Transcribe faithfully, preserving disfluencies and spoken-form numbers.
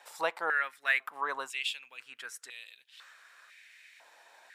flicker of, like, realization what he just did.